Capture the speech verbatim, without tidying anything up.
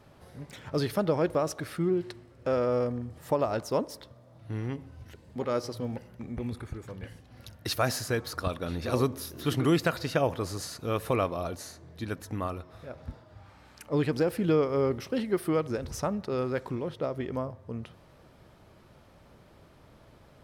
Also ich fand, heute war es gefühlt ähm, voller als sonst. Mhm. Oder ist das nur ein dummes Gefühl von mir? Ich weiß es selbst gerade gar nicht. Also zwischendurch dachte ich auch, dass es äh, voller war als die letzten Male. Ja. Also ich habe sehr viele äh, Gespräche geführt, sehr interessant, äh, sehr coole Leute da wie immer und